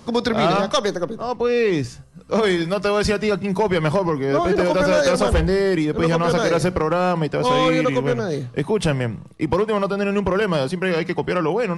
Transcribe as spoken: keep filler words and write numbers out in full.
¿Cómo termina? Ah. Cópiate, cópiate. No, pues... Oye, no te voy a decir a ti a quién copia mejor, porque no, después te, no te, vas, te vas a ofender y después no ya no vas a querer hacer programa y te vas no, a ir. Yo no copio bueno. a nadie. Escúchame. Y por último, no tener ningún problema. Siempre hay que copiar a lo bueno.